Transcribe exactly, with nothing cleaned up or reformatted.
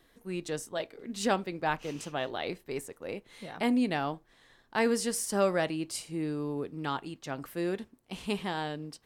just like jumping back into my life basically. Yeah. And you know, I was just so ready to not eat junk food, and